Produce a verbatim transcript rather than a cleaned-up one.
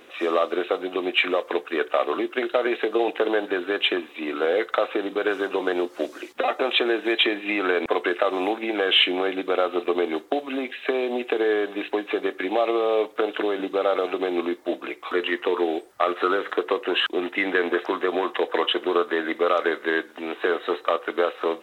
fie la adresa de domiciliu a proprietarului, prin care îi se dă un termen de zece zile ca să elibereze domeniul public. Dacă în cele zece zile proprietarul nu vine și nu eliberează domeniul public, se emite dispoziție de primar pentru eliberarea domeniului public. Legitorul a înțeles că totuși întindem destul de mult o procedură de eliberare, de, în sensul ăsta trebuia să